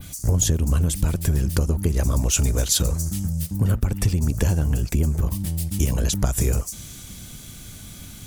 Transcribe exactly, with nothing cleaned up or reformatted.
Un ser humano es parte del todo que llamamos universo, una parte limitada en el tiempo y en el espacio.